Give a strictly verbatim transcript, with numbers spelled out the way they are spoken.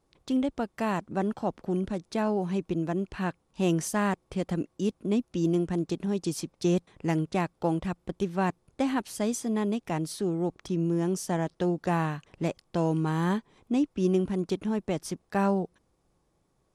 จึงได้ประกาศวันขอบคุณพระเจ้าให้เป็นวันพักแห่งชาติเทื่อทำอิฐในปีหนึ่งพันเจ็ดร้อยเจ็ดสิบเจ็ดหลังจากกองทัพปฏิวัติได้รับชัยชนะในการสู้รบที่เมืองซาราโตกาและต่อมาในปีหนึ่งพันเจ็ดร้อยแปดสิบเก้า